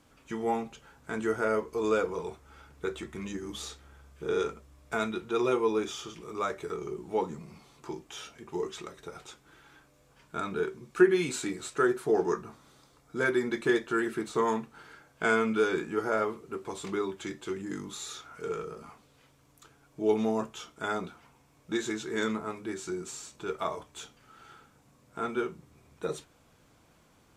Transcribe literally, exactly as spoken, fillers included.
you want, and you have a level that you can use. Uh, and the level is like a volume put, it works like that. And uh, pretty easy, straightforward. L E D indicator if it's on, and uh, you have the possibility to use uh, Walmart, and this is in and this is the out. And uh, that's